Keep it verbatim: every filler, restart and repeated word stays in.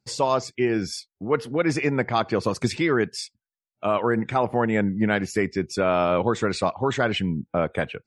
sauce is what's what is in the cocktail sauce? Because here it's uh, or in California and United States it's uh, horseradish horseradish and uh, ketchup.